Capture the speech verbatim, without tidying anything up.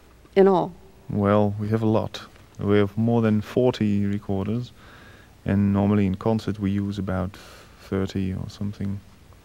in all? Well, we have a lot. We have more than forty recorders, and normally in concert we use about thirty or something.